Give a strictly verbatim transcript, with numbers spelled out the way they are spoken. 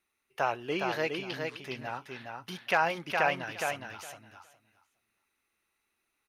eta leirek egin dutena bikain bikaina izan da.